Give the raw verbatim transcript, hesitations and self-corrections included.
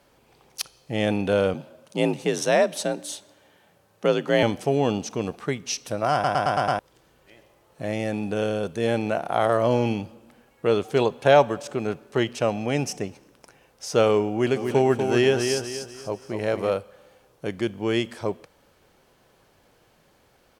And uh, in his absence, Brother Graham Thorne's going to preach tonight. And uh, then our own Brother Philip Talbert's going to preach on Wednesday. So we look, we forward, look forward to this. To this. Hope we Hope have we a, a good week. Hope